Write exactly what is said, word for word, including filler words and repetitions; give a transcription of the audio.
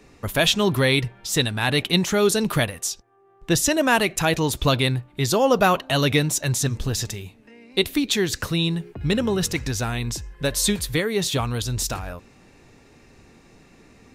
Professional-grade cinematic intros and credits. The Cinematic Titles plugin is all about elegance and simplicity. It features clean, minimalistic designs that suits various genres and styles.